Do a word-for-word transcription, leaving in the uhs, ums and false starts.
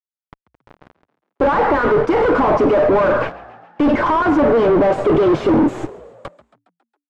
But I found it difficult to get work because of the investigations.